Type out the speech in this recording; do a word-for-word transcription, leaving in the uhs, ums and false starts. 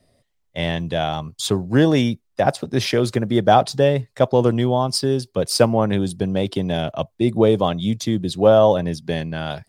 And um, so really, that's what this show is going to be about today. A couple other nuances, but someone who has been making a, a big wave on YouTube as well and has been uh,